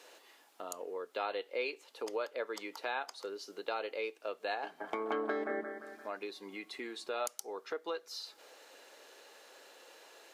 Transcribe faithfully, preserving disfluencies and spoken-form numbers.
uh, or dotted eighth to whatever you tap. So this is the dotted eighth of that. Want to do some U two stuff or triplets.